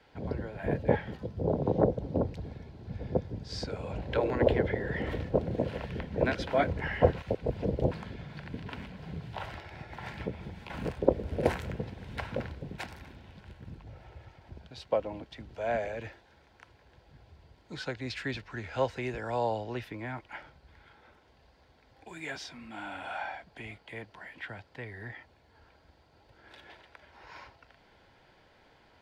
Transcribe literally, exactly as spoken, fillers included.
I wonder that. So don't want to camp here in that spot. This spot don't look too bad. Looks like these trees are pretty healthy. They're all leafing out. We got some uh, big dead branch right there.